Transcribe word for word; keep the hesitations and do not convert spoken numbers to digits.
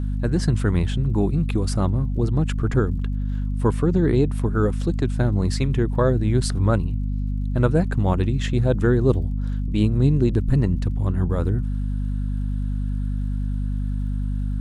At this information, Go-Inkyo-sama was much perturbed, for further aid for her afflicted family seemed to require the use of money, and of that commodity she had very little, being mainly dependent upon her brother.